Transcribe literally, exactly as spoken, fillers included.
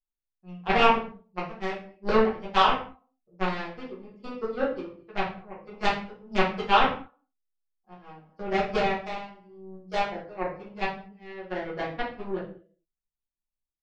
Ừm, ở đâu và có thể lưu lại trên đó. Và ví dụ như khi tôi giới thiệu về cái bài phản hồi kinh doanh, tôi cũng nhấn trên đó. À, tôi đã ra ca cho một cái bài kinh doanh, a, về đoàn khách du lịch.